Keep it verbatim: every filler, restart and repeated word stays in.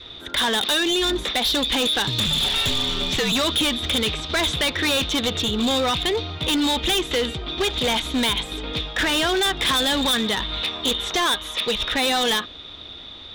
Colour only on special paper, so your kids can express their creativity more often, in more places, with less mess. Crayola Colour Wonder. It starts with Crayola.